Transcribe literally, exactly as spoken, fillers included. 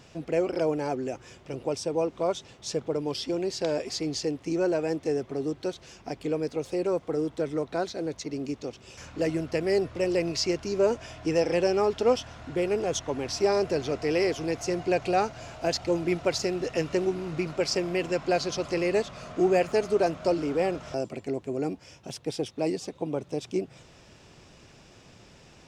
Un preu raonable, però en qualsevol cas se promociona i s'incentiva la venda de productes a quilòmetre zero o productes locals en els xiringuitos. L'Ajuntament pren la iniciativa i darrere nosaltres venen els comerciants, els hotelers. Un exemple clar és que un vint per cent, en tinc un vint per cent més de places hoteleres obertes durant tot l'hivern, perquè el que volem és que les platges se converteixin